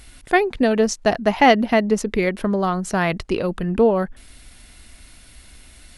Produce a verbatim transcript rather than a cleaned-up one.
Frank noticed that the head had disappeared from alongside the open door.